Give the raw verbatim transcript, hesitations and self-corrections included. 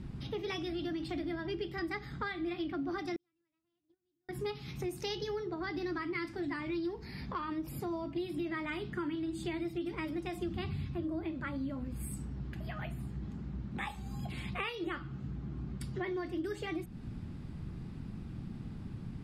If you like this video, make sure to give a big thumbs up. और मेरा intro बहुत जल्दी आने वाला है इसमें, so stay tuned. बहुत दिनों बाद मैं आज कुछ डाल रही हूँ. Um, so please give a like, comment and share this video as much as you can and go and buy yours. Yours. Bye. And yeah, one more thing, do share this.